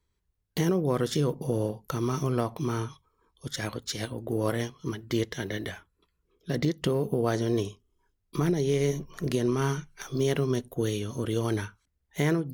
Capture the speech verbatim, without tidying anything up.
En owoto ci o ka ma olok ma ocako cek ogure madit adada. Ladit to owaco ni man aye gin ma amyero me kweyo Oriona. En